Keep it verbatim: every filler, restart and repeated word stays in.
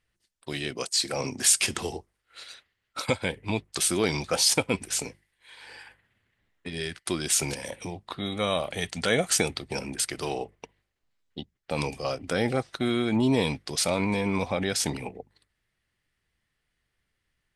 といえば違うんですけど、はい。もっとすごい昔なんですね。えーっとですね、僕が、えーっと、大学生の時なんですけど、行ったのが、大学にねんとさんねんの春休みを